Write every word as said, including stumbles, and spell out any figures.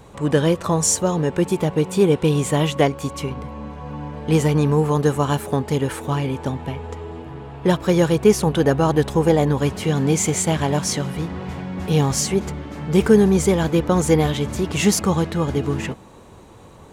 poudrée transforme petit à petit les paysages d'altitude. Les animaux vont devoir affronter le froid et les tempêtes. Leurs priorités sont tout d'abord de trouver la nourriture nécessaire à leur survie et ensuite d'économiser leurs dépenses énergétiques jusqu'au retour des beaux jours.